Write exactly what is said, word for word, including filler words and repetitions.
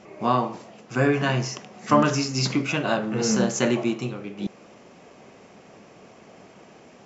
Wow, very nice. From the des description, I'm mm. salivating already.